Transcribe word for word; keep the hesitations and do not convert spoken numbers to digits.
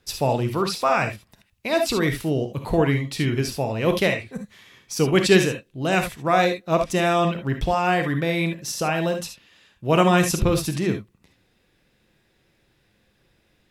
It's folly. Verse five. Answer a fool according to his folly. Okay. So which is it? Left, right, up, down, reply, remain, silent. What am I supposed to do?